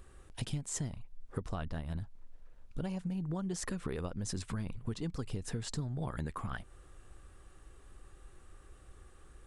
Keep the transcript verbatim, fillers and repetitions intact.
"I can't say," replied Diana, "but I have made one discovery about Missus Vrain which implicates her still more in the crime."